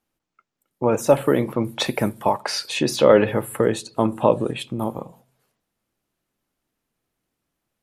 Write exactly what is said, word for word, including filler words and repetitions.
While suffering from chickenpox, she started her first unpublished novel.